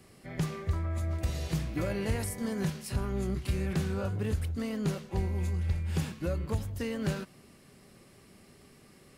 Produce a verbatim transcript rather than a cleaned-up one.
Du har lest mine tanker, du har brukt mine ord, du har gått inn